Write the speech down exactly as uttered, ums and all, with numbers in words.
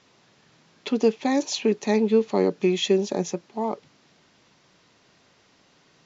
To the fans we thank you for your patience and support.